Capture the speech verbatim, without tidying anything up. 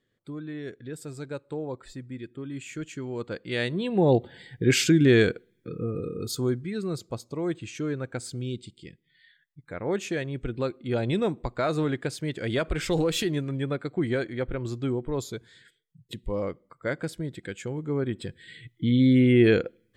то ли лесозаготовок в Сибири, то ли еще чего-то. И они, мол, решили э, свой бизнес построить еще и на косметике. И, короче, они предлаг... и они нам показывали косметику. А я пришел вообще ни на, ни на какую. Я, я прям задаю вопросы. Типа, какая косметика? О чем вы говорите? И